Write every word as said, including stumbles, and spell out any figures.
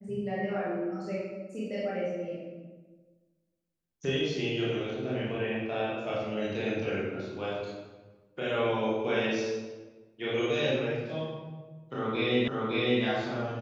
Islas de Barú. No sé si te parece bien. Sí, sí, yo creo que eso también podría estar fácilmente dentro del presupuesto. Pero pues yo creo que del resto, creo que ya solamente